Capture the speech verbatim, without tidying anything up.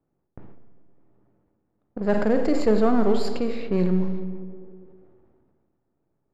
Закрытый сезон русский фильм.